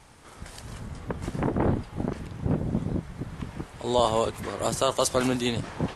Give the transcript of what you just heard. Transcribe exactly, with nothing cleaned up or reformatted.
الله أكبر، آثار قصف المدينة.